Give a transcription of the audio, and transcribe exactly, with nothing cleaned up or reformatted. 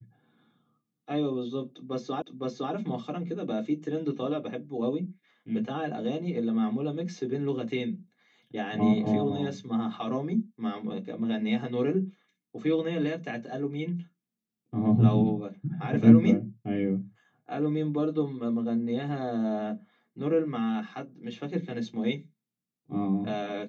ايوه بالظبط. بس عارف بس عارف مؤخرا كده بقى في ترند طالع بحبه قوي، مم. بتاع الاغاني اللي معموله ميكس بين لغتين. يعني في اغنيه اه. اسمها حرامي مع مغنياها نورل، وفي اغنيه اللي هي بتاعت الو مين. اه. لو عارف الو مين. عارفها، ايوه. الو مين برضو م- مغنياها نورل مع حد مش فاكر كان اسمه ايه. اه. آه